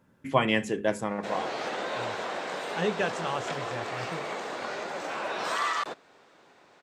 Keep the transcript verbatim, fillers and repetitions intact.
finance it. That's not a problem. I think that's an awesome example. I think